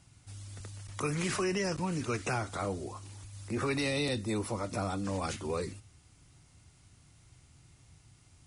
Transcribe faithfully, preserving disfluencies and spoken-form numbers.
Ko ki foi rea koni ko ta kaua. Ki foi rea e te u whakatalanoa atu ai.